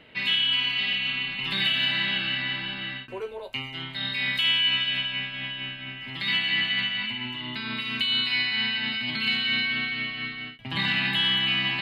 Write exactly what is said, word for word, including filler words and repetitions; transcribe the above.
ポレモロ。